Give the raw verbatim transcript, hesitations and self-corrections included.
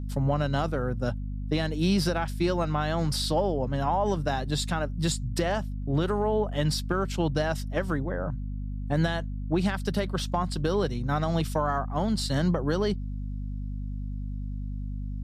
from one another, the the unease that I feel in my own soul. I mean, all of that, just kind of just death, literal and spiritual death everywhere. And that we have to take responsibility, not only for our own sin, but really